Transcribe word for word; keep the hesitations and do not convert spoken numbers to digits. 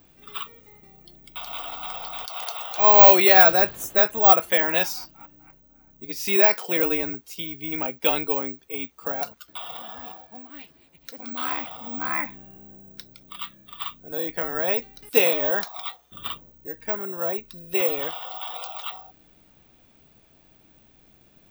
Oh yeah, that's that's a lot of fairness. You can see that clearly in the T V, my gun going ape crap. Oh my, oh my, oh my. I know you're coming right there. You're coming right there.